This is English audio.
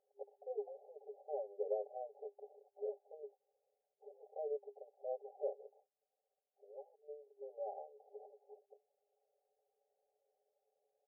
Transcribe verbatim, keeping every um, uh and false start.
It's pretty easy to find the right answer to this question. We decided to consult a hermit. The old man around with his wisdom.